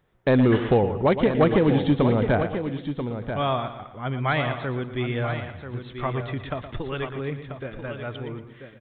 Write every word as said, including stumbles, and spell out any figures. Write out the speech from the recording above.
and move forward? Why can't Why can't we just do something like that? Why can't we just do something like that? Well, I mean, my answer would be uh, it's probably too tough politically. That, that, that's what.